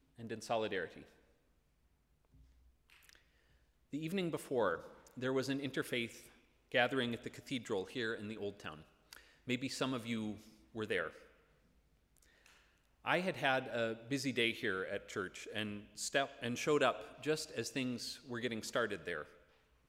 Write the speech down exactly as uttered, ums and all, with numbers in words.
and in solidarity. The evening before, there was an interfaith gathering at the cathedral here in the Old Town. Maybe some of you were there. I had had a busy day here at church and, step, and showed up just as things were getting started there.